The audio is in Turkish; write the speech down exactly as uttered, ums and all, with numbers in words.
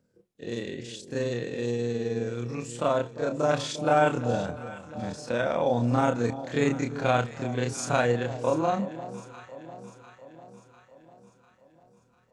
Ee, işte ee, Rus arkadaşlar da mesela onlar da kredi kartı vesaire falan